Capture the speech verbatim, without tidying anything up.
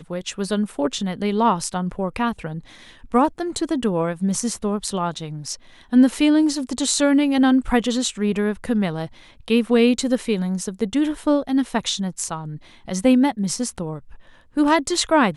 which was unfortunately lost on poor Catherine, brought them to the door of Missus Thorpe's lodgings, and the feelings of the discerning and unprejudiced reader of Camilla gave way to the feelings of the dutiful and affectionate son as they met Missus Thorpe, who had described